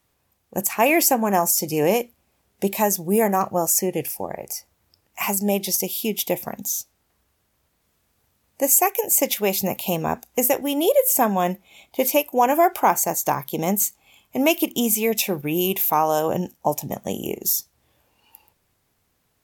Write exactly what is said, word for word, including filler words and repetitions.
Let's hire someone else to do it because we are not well suited for it. It has made just a huge difference. The second situation that came up is that we needed someone to take one of our process documents and make it easier to read, follow, and ultimately use.